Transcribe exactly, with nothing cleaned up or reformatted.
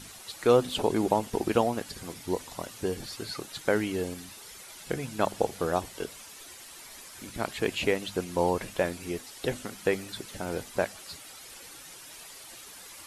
It's good, it's what we want, but we don't want it to kind of look like this. This looks very, um, very not what we're after. You can actually change the mode down here to different things which kind of affect